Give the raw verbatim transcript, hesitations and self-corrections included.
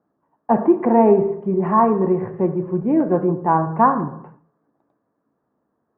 E ti creis ch'il Heinrich seigi fugius ord in tal camp?